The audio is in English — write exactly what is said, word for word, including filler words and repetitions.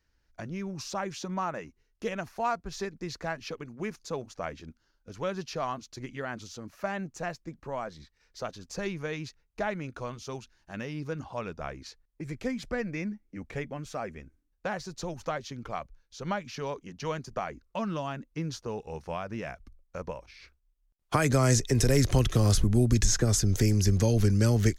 And you will save some money, getting a five percent discount shopping with Talkstation, as well as a chance to get your hands on some fantastic prizes, such as T Vs, gaming consoles, and even holidays. If you keep spending, you'll keep on saving. That's the Talkstation Club, so make sure you join today, online, in-store, or via the app. A Bosch. Hi guys, in today's podcast we will be discussing themes involving male victims